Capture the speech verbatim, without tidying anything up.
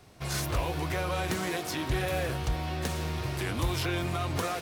Стоп, говорю я тебе, ты нужен нам, брат.